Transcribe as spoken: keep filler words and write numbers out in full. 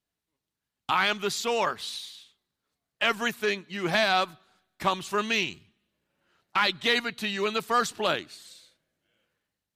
I am the source. Everything you have comes from me. I gave it to you in the first place.